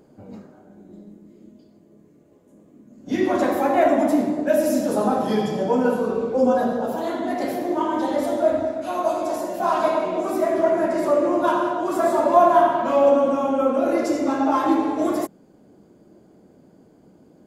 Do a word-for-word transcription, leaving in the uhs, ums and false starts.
Iko cha kufanyia ndugu na sisi tu sama guilty ne bona so o mana afanya kumeke fuku mama cha leso kwa hawa kitasifanya uzi yetu na tiso nyuma uza sobona no no no no no richi mbali uzi